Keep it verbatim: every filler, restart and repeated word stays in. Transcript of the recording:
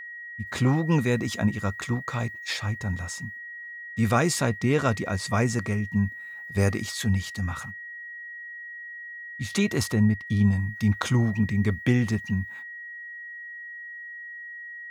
Die Klugen werde ich an ihrer Klugheit scheitern lassen. Die Weisheit derer, die als weise gelten, werde ich zunichte machen. Wie steht es denn mit ihnen, den Klugen, den Gebildeten,